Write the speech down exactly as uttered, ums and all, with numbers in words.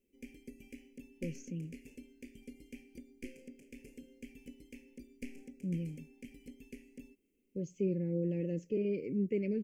Pues sí. Ya. Pues sí, Raúl, la verdad es que tenemos